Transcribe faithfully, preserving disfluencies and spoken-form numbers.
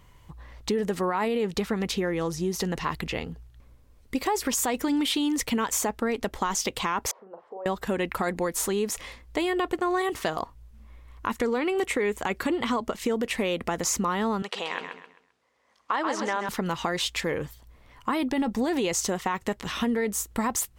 due to the variety of different materials used in the packaging. Because recycling machines cannot separate the plastic caps from the foil-coated cardboard sleeves, they end up in the landfill. After learning the truth, I couldn't help but feel betrayed by the smile on the can. I was, I was numb from the harsh truth. I had been oblivious to the fact that the hundreds, perhaps